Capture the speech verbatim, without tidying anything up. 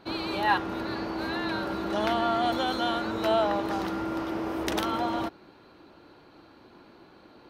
Yeah. La, la, la, la, la.